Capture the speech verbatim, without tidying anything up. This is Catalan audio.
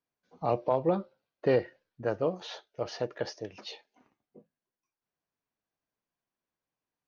El poble té de dos dels set castells.